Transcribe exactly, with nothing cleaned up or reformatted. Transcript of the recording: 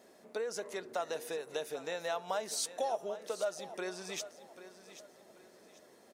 A empresa que ele está defendendo é a mais corrupta das empresas existentes.